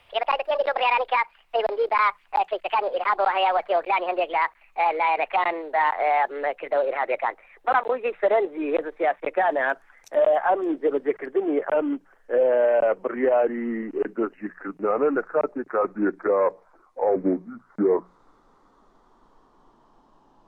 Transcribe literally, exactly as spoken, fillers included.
بەتایبەتی هەندێک لەو بڕیارانێکە پەیوەندی بە کەیسەکانی ئیرهابەوە هەیە و تێوەگلانی هەندێک لە لایەنەکان بە کردەوە ئیرهابیەکان. بەڵام ڕووی سەرنجی هێزە سیاسیەکانە ئەم جێبەجێکردنی ئەم بڕیاری دەستگیرکردنانە لە کاتێکا بێکە ئامۆزی سیاسی